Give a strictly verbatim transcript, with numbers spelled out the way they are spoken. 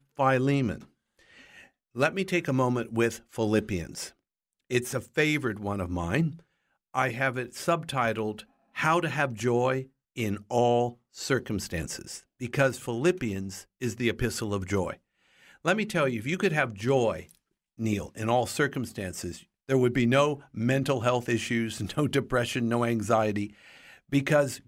Philemon. Let me take a moment with Philippians. It's a favorite one of mine. I have it subtitled, How to Have Joy in All Circumstances, because Philippians is the epistle of joy. Let me tell you, if you could have joy, Neil, in all circumstances, there would be no mental health issues, no depression, no anxiety, because